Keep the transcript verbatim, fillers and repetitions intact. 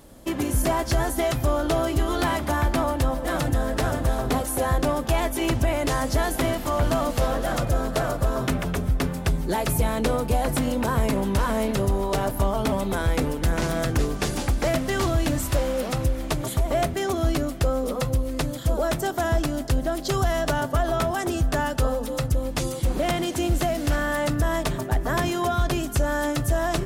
Like say I no get in my own mind, oh, I follow my own hand, oh. Baby, will you stay? Baby, will you go? Whatever you do, don't you ever follow Anita go. Many things in my mind, but now you all the time, time.